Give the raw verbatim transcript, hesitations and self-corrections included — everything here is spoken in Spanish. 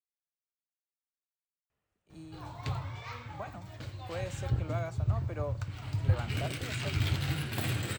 Y bueno, puede ser que lo hagas o no, pero levantarte y hacerlo.